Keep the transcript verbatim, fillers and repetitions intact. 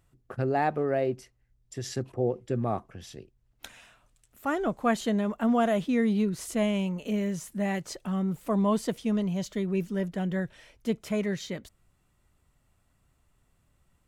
collaborate to support democracy. Final question, and what I hear you saying is that um, for most of human history, we've lived under dictatorships.